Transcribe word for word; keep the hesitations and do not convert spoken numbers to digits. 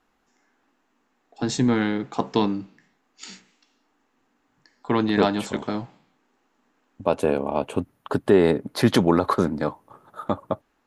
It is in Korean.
관심을 갖던 그런 일 그렇죠. 아니었을까요? 맞아요. 아, 저 그때 질 줄 몰랐거든요.